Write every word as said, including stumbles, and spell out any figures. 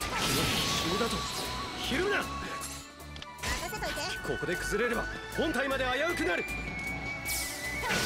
だとひるむな。任せといて。ここで崩れれば本体まで危うくなる。